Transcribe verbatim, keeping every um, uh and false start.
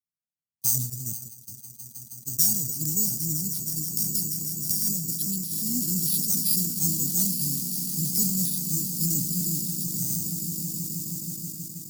I've given up. Rather, that we live in the midst of an epic battle between sin and destruction on the one hand, and goodness in obedience to God.